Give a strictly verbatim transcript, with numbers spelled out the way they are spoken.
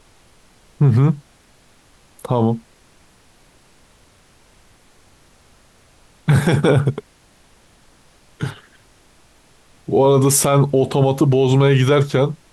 Hı hı. Tamam. Bu arada sen otomatı bozmaya giderken